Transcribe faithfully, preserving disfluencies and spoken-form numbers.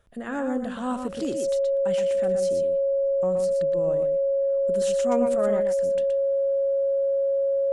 An hour and a half at least, I should fancy, answered the boy, with a strong foreign accent.